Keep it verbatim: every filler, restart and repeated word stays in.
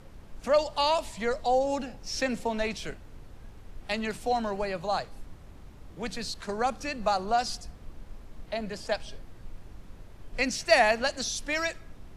Throw off your old sinful nature and your former way of life, which is corrupted by lust and deception. Instead, let the Spirit